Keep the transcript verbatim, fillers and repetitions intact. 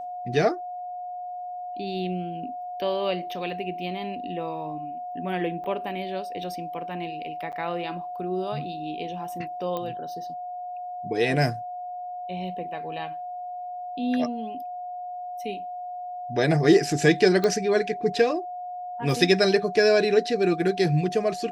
¿Ya? Y mm, todo el chocolate que tienen lo, bueno, lo importan ellos, ellos importan el, el cacao, digamos, crudo y ellos hacen todo el proceso. Buena. Es espectacular. Y Ah, mm, sí. buenas. Oye, ¿sabéis qué otra cosa que igual que he escuchado? Ah, No sé qué sí. tan lejos queda de Bariloche, pero creo que es mucho más al sur